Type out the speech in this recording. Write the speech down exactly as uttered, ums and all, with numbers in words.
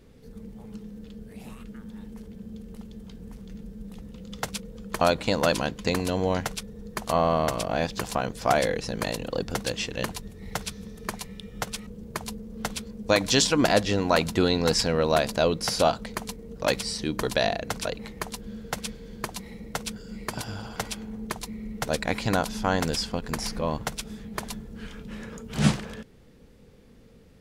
Oh, I can't light my thing no more. Uh, I have to find fires and manually put that shit in. Like, just imagine, like, doing this in real life. That would suck. Like, super bad. Like, uh, like, I cannot find this fucking skull.